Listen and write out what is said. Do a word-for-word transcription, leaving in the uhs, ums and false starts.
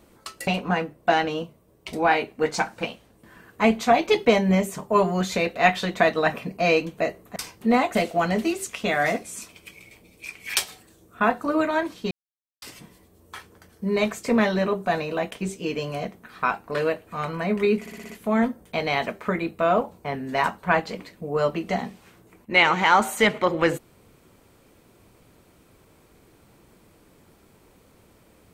Paint my bunny white with chalk paint. I tried to bend this oval shape, actually tried to like an egg, but next take one of these carrots, hot glue it on here, next to my little bunny like he's eating it, hot glue it on my wreath form, and add a pretty bow, and that project will be done. Now, how simple was